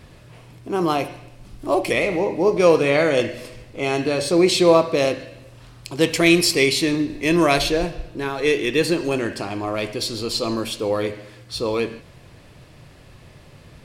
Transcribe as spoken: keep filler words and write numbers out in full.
And I'm like, okay, we'll, we'll go there. And, and uh, so we show up at the train station in Russia. Now, it, it isn't wintertime, all right? This is a summer story. So it